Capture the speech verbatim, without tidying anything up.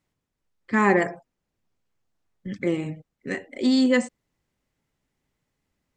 Cara, é. E